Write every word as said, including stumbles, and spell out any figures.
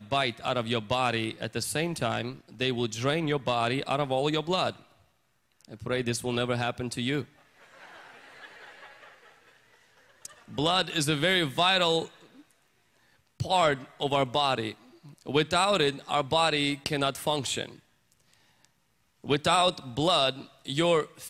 bite out of your body, at the same time, they will drain your body out of all your blood. I pray this will never happen to you. Blood is a very vital part of our body. Without it, our body cannot function. Without blood, your